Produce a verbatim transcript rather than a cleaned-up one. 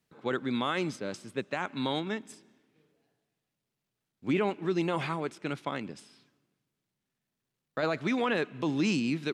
What it reminds us is that that moment, we don't really know how it's going to find us. Right? Like we want to believe that